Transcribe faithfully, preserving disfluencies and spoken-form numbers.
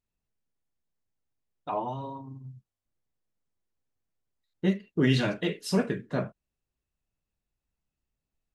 ああ。え、いいじゃない。え、それって、た